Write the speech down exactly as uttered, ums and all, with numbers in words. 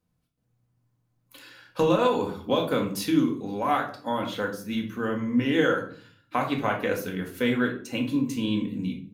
Hello, welcome to Locked On Sharks, the premier hockey podcast of your favorite tanking team in the